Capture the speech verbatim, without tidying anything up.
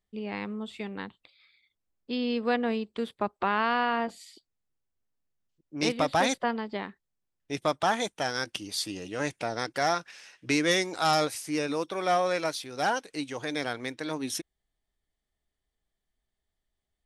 estabilidad emocional. Y bueno, ¿y tus papás? Mis Ellos papás están allá. Mis papás están aquí, sí, ellos están acá, viven hacia el otro lado de la ciudad y yo generalmente los visito.